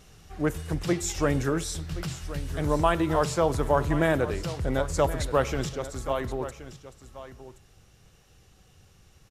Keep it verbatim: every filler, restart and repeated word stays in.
with complete strangers, complete strangers and reminding ourselves of our humanity, and that self-expression is just as valuable.